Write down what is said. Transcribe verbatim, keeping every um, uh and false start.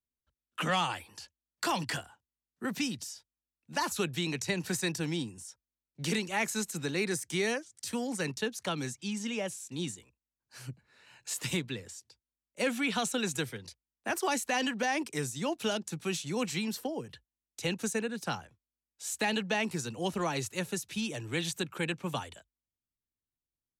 Grind. Conquer. Repeat. That's what being a ten percenter means. Getting access to the latest gear, tools, and tips come as easily as sneezing. Stay blessed. Every hustle is different. That's why Standard Bank is your plug to push your dreams forward, ten percent at a time. Standard Bank is an authorized F S P and registered credit provider.